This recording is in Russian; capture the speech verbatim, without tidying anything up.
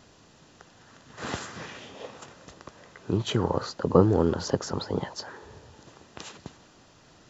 Ничего, с тобой можно сексом заняться.